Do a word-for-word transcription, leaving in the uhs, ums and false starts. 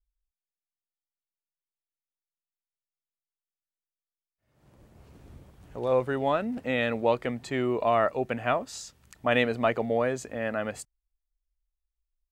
Hello everyone, and welcome to our open house. My name is Michael Moyes, and I'm a